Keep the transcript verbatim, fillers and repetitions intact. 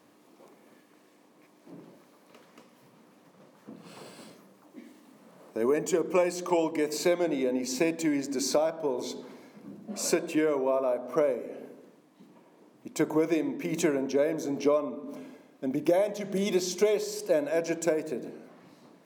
They went to a place called Gethsemane, and he said to his disciples, "Sit here while I pray." He took with him Peter and James and John and began to be distressed and agitated.